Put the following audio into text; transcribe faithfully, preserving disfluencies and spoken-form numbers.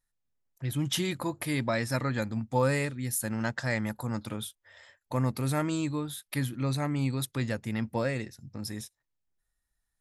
Es un chico que va desarrollando un poder y está en una academia con otros, con otros amigos, que s- los amigos pues ya tienen poderes. Entonces